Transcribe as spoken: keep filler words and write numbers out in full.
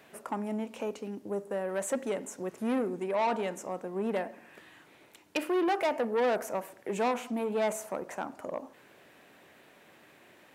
communicating with the recipients, with you, the audience or the reader. If we look at the works of Georges Méliès, for example,